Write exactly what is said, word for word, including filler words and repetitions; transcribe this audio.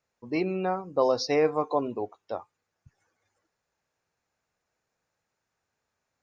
Digne de la seva conducta.